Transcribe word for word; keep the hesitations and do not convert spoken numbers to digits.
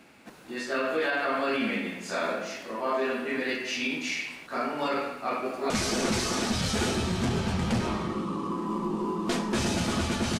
Este al doilea ca mărime din țară și probabil în primele cinci ca număr al populației.